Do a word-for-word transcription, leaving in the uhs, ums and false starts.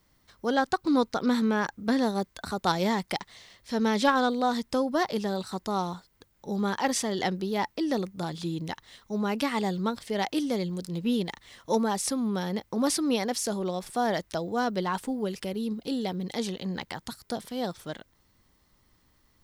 ولا تقنط مهما بلغت خطاياك، فما جعل الله التوبة إلا للخطاة، وما أرسل الأنبياء إلا للضالين، وما جعل المغفرة إلا للمذنبين، وما سمى, وما سمي نفسه الغفار التواب العفو الكريم إلا من أجل إنك تخطئ فيغفر.